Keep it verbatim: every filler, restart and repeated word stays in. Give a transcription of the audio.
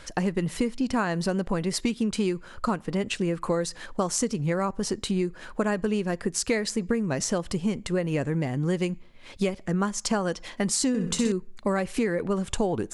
I have been fifty times on the point of speaking to you, confidentially of course, while sitting here opposite to you, what I believe I could scarcely bring myself to hint to any other man living. Yet I must tell it, and soon too, or I fear it will have told its